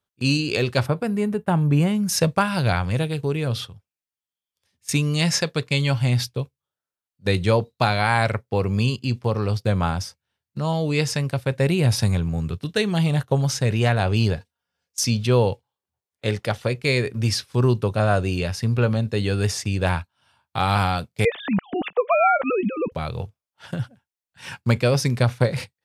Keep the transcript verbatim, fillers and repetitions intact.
Y el café pendiente también se paga. Mira qué curioso. Sin ese pequeño gesto de yo pagar por mí y por los demás, no hubiesen cafeterías en el mundo. ¿Tú te imaginas cómo sería la vida si yo, el café que disfruto cada día, simplemente yo decida uh, que es injusto pagarlo y yo lo pago? Me quedo sin café.